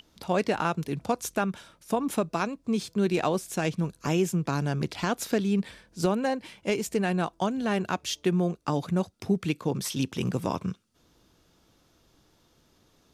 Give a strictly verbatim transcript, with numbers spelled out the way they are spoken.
Heute Abend in Potsdam vom Verband nicht nur die Auszeichnung Eisenbahner mit Herz verliehen, sondern er ist in einer Online-Abstimmung auch noch Publikumsliebling geworden.